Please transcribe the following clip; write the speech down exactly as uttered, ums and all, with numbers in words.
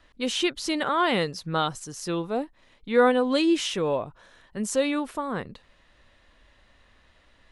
Your ship's in irons, Master Silver. You're on a lee shore, and so you'll find.